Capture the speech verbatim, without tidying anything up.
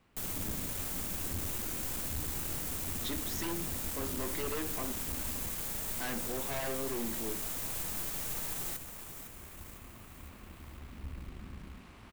Gypsum was located on an Ohio railroad.